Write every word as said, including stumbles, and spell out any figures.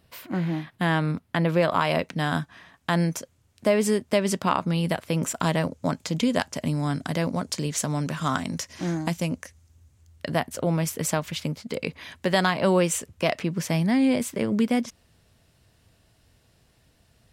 mm-hmm. um, and a real eye-opener. And there is a there is a part of me that thinks I don't want to do that to anyone. I don't want to leave someone behind. Mm. I think that's almost a selfish thing to do. But then I always get people saying, no, it's, it will be there to